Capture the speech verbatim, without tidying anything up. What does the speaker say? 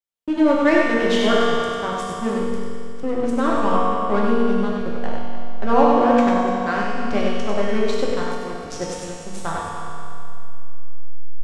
He knew a great many shortcuts across the moon, so it was not long before he came up with them, and all four traveled night and day till they reached a pathway persistent inside.